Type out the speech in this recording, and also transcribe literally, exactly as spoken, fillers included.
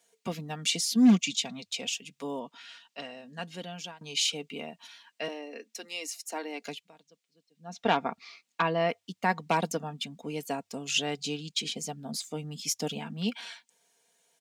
powinnam się smucić, a nie cieszyć, bo e, nadwyrężanie siebie e, to nie jest wcale jakaś bardzo pozytywna sprawa. Ale i tak bardzo Wam dziękuję za to, że dzielicie się ze mną swoimi historiami.